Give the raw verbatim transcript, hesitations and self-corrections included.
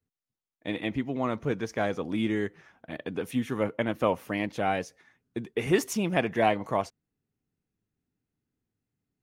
And and people want to put this guy as a leader, uh, the future of an N F L franchise. His team had to drag him across